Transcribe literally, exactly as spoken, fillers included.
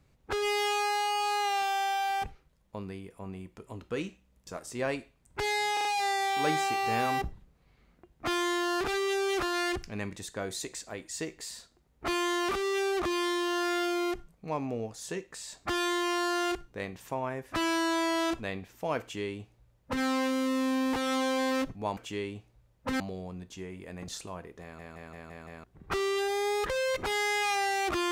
on the on the on the B. So that's the eight. Lace it down, and then we just go six, eight, six. One more six, then five, then five G, one G, one more on the G, and then slide it down.